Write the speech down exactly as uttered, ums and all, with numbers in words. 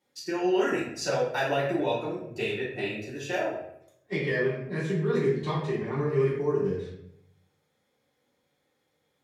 still learning. So I'd like to welcome David Payne to the show. Hey, Kevin. It's been really good to talk to you, man. I'm really looking forward to this.